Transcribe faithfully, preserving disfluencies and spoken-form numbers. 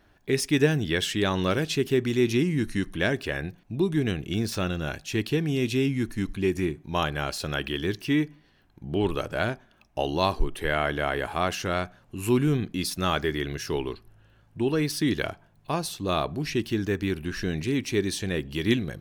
Eskiden yaşayanlara çekebileceği yük yüklerken, bugünün insanına çekemeyeceği yük yükledi manasına gelir ki, burada da Allahu Teala'ya haşa zulüm isnat edilmiş olur. Dolayısıyla asla bu şekilde bir düşünce içerisine girilmemeli.